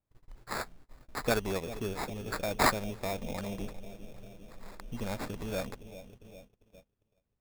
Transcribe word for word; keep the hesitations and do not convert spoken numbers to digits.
It's gotta be over two, so I'm gonna just add seventy-five and one eighty. You can actually do that.